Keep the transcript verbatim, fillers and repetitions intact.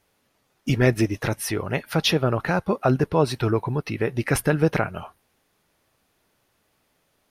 I mezzi di trazione facevano capo al deposito locomotive di Castelvetrano.